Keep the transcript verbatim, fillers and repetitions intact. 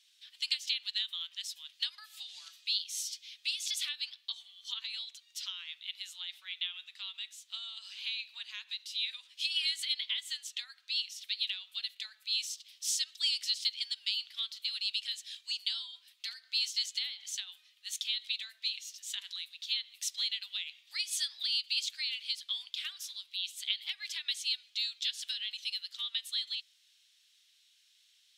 I think I stand with them on this one. Number four, Beast. Beast is having a wild time in his life right now in the comics. Oh, Hank, what happened to you? He is in essence Dark Beast, but you know, what if Dark Beast simply existed in the main continuity, because we know Dark Beast is dead, so this can't be Dark Beast, sadly. We can't explain it away. Recently, Beast created his own Council of Beasts, and every time I see him do just about anything in the comments lately,